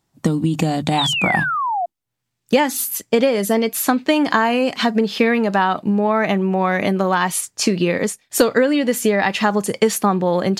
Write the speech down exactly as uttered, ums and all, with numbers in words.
the Uyghur diaspora. Yes, it is. And it's something I have been hearing about more and more in the last two years. So earlier this year, I traveled to Istanbul in